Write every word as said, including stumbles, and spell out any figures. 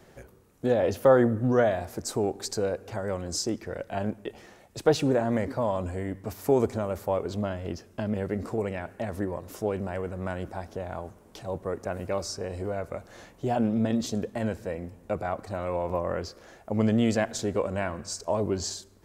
Yeah, it's very rare for talks to carry on in secret, and especially with Amir Khan, who before the Canelo fight was made, Amir had been calling out everyone, Floyd Mayweather, Manny Pacquiao, Kell Brook, Danny Garcia, whoever. He hadn't mentioned anything about Canelo Alvarez, and when the news actually got announced, I was